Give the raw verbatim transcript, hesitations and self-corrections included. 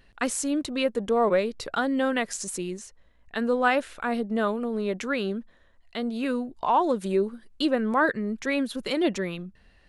I seemed to be at the doorway to unknown ecstasies, and the life I had known only a dream, and you, all of you, even Martin, dreams within a dream.